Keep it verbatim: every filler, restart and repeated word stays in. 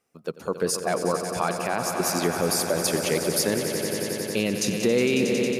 The Purpose at Work podcast. This is your host, Spencer Jacobson. And today